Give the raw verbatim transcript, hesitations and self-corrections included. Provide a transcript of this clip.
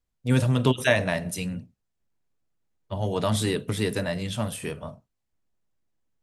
因为他们都在南京，然后我当时也不是也在南京上学嘛。